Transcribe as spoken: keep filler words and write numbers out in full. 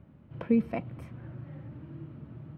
Prefect.